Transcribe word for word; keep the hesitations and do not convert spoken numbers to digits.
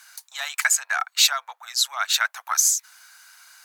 ya yi ƙasa da sha bakwai zuwa sha takwas.